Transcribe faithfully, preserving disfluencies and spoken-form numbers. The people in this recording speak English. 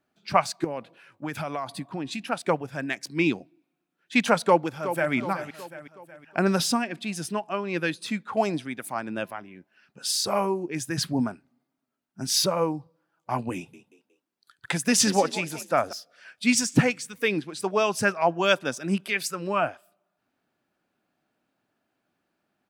trust God with her last two coins. She trusts God with her next meal. She trusts God with her God very with life. God, very, God, very, and in the sight of Jesus, not only are those two coins redefined in their value, but so is this woman. And so are we. Because this is what Jesus does. Jesus takes the things which the world says are worthless and he gives them worth.